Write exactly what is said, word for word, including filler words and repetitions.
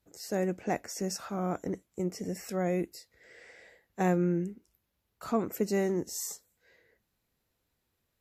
solar plexus, heart, and into the throat. Um, confidence,